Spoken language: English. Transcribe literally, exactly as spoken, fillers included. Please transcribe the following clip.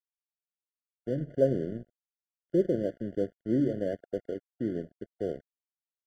When playing, children often get three on the Xbox experience report.